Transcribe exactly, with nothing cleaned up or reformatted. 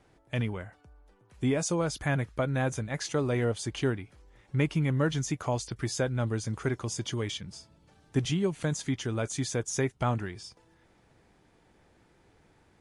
anywhere. The S O S panic button adds an extra layer of security, making emergency calls to preset numbers in critical situations. The Geofence feature lets you set safe boundaries,